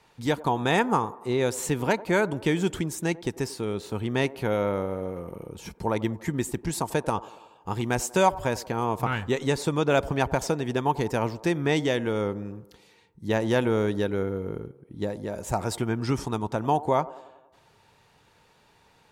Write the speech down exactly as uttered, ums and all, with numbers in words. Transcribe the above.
Gear quand même. Et euh, c'est vrai que donc il y a eu The Twin Snake qui était ce, ce remake euh, pour la GameCube, mais c'était plus en fait un, un remaster presque. Hein. Enfin, il ouais. y, y a ce mode à la première personne évidemment qui a été rajouté, mais il y a le, il y a, il y a le, il y a le, il y a, il y a, ça reste le même jeu fondamentalement quoi.